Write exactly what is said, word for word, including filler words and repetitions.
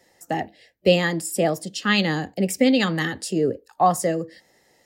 that banned sales to China. And expanding on that too, also